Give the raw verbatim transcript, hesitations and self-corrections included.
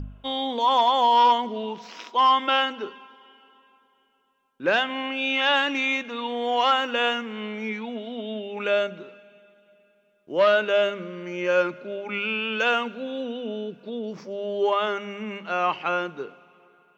الله الصمد لم يلد ولم يولد ولم يكن له كفوا أحد